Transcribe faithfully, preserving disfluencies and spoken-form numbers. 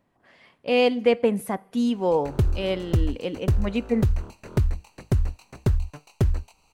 El de pensativo, el, el, el emoji pen-